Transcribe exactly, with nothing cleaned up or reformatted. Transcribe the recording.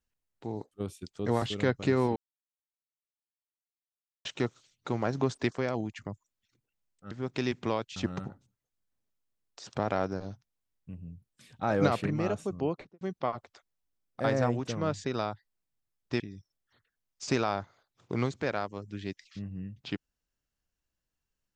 Pô, Trouxe, eu todos acho que foram a que eu parecidos. acho que a que eu mais gostei foi a última. Ah, Teve aquele plot, tipo, aham. disparada. Uhum. Ah, eu Não, a achei primeira foi massa, mano. boa que teve um impacto. Mas a É, última, então. sei lá, teve, sei lá, eu não esperava do jeito que, Uhum. tipo,